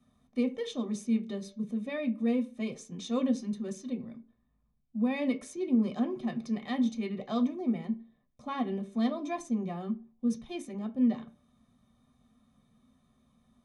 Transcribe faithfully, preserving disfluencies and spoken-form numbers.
The official received us with a very grave face and showed us into a sitting room, where an exceedingly unkempt and agitated elderly man, clad in a flannel dressing-gown, was pacing up and down.